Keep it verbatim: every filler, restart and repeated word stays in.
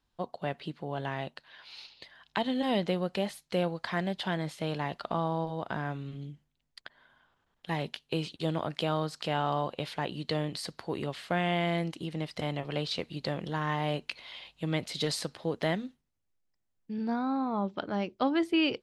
where people were like, I don't know, they were guess they were kind of trying to say like, oh, um, like is you're not a girl's girl if like you don't support your friend, even if they're in a relationship you don't like, you're meant to just support them. No, but like obviously